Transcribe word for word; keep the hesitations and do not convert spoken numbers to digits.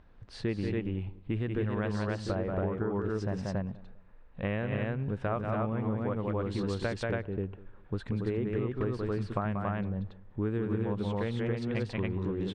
City, City. He had been arrested by order of the Senate, and, and without knowing what, what he was suspected, was conveyed to a place of confinement, whither the most strenuous inquiries